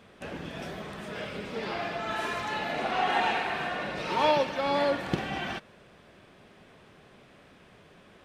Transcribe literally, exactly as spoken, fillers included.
Go, George!